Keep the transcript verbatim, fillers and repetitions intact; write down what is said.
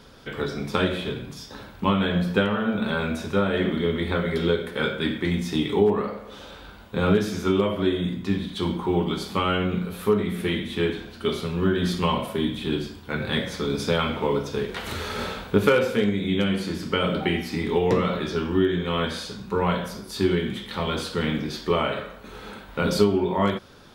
Presentations. My name's Darren and today we're going to be having a look at the B T Aura. Now this is a lovely digital cordless phone, fully featured. It's got some really smart features and excellent sound quality. The first thing that you notice about the B T Aura is a really nice bright two inch colour screen display. That's all I